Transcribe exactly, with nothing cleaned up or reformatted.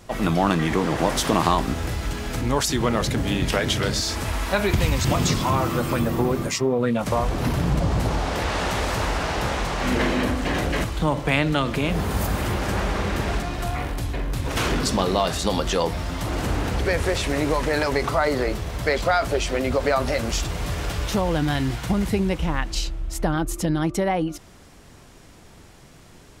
Up in the morning, you don't know what's going to happen. North Sea winters can be treacherous. Everything is much harder when the boat is rolling about. No pain, no gain. It's my life, it's not my job. To be a fisherman, you've got to be a little bit crazy. To be a crab fisherman, you've got to be unhinged. Trawlerman, Hunting the Catch, starts tonight at eight.